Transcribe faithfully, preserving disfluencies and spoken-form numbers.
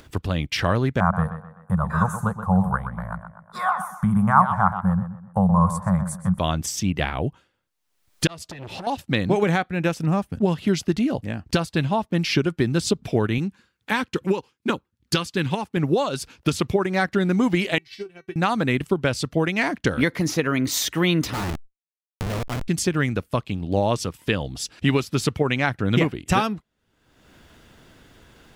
for playing Charlie Babbitt in a little flick called Rain Man. Yes! Beating out Hackman, Olmos, Hanks, and Von Sydow. Dustin Hoffman. What would happen to Dustin Hoffman? Well, here's the deal. Yeah. Dustin Hoffman should have been the supporting actor. Well, no, Dustin Hoffman was the supporting actor in the movie and should have been nominated for Best Supporting Actor. You're considering screen time. No, I'm considering the fucking laws of films. He was the supporting actor in the yeah, movie. Tom